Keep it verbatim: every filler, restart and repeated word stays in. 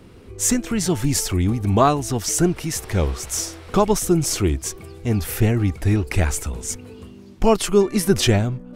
Centuries of history with miles of sun-kissed coasts, cobblestone streets and fairy tale castles. Portugal is the gem